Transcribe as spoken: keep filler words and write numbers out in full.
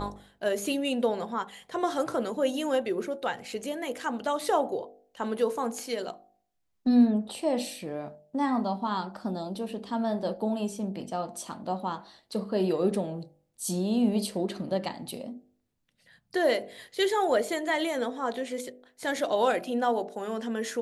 呃新运动的话，他们很可能会因为比如说短时间内看不到效果，他们就放弃了。嗯，确实，那样的话，可能就是他们的功利性比较强的话，就会有一种急于求成的感觉。对，就像我现在练的话，就是像像是偶尔听到我朋友他们说。